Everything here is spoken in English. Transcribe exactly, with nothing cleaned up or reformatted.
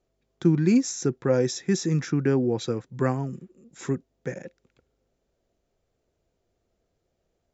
To Li's surprise, his intruder was a brown fruit bat.